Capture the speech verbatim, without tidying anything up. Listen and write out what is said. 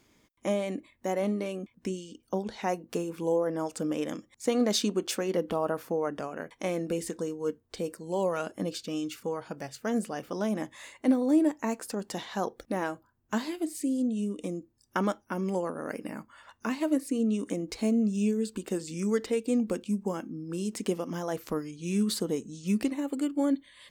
And that ending, the old hag gave Laura an ultimatum, saying that she would trade a daughter for a daughter and basically would take Laura in exchange for her best friend's life, Elena. And Elena asked her to help. Now, I haven't seen you in... I'm a, I'm Laura right now. I haven't seen you in ten years because you were taken, but you want me to give up my life for you so that you can have a good one?